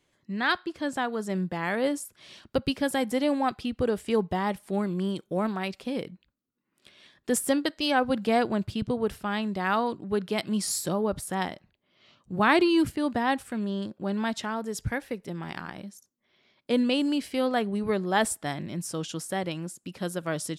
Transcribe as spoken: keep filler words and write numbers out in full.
Not because I was embarrassed, but because I didn't want people to feel bad for me or my kid. The sympathy I would get when people would find out would get me so upset. Why do you feel bad for me when my child is perfect in my eyes? It made me feel like we were less than in social settings because of our situation.